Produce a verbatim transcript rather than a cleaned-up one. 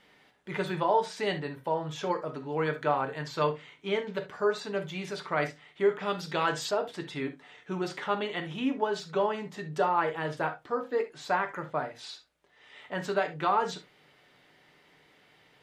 Because we've all sinned and fallen short of the glory of God. And so in the person of Jesus Christ, here comes God's substitute who was coming, and he was going to die as that perfect sacrifice. And so that God's